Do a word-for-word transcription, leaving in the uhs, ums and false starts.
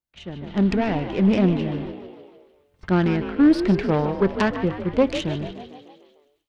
and drag in the engine. Scania Cruise Control with active prediction.